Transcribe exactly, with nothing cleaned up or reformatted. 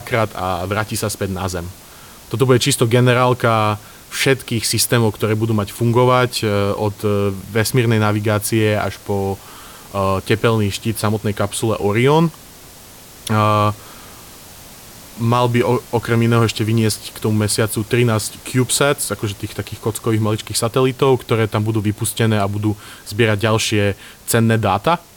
krát a vráti sa späť na Zem. Toto bude čisto generálka všetkých systémov, ktoré budú mať fungovať od vesmírnej navigácie až po tepelný štít samotnej kapsule Orion. Mal by okrem iného ešte vyniesť k tomu mesiacu trinásť CubeSats, akože tých takých kockových maličkých satelitov, ktoré tam budú vypustené a budú zbierať ďalšie cenné dáta